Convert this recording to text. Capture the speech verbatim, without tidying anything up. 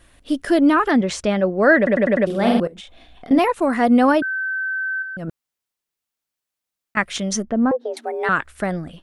He could not understand a word of the language, and therefore had no idea actions that the monkeys were not friendly.